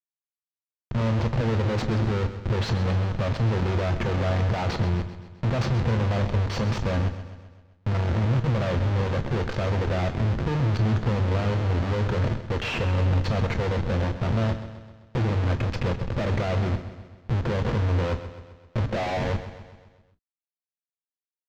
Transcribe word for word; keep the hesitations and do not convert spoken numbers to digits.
And probably the most visible person in well, some of the lead actor, Ryan Gosling. Gosling's been in a lot of things since then. Uh, and nothing that I really got too excited about, including his new film, Loud and Yoga, which um, I saw the trailer for and I thought, well, there's one I can skip. It's about a guy who grew up in the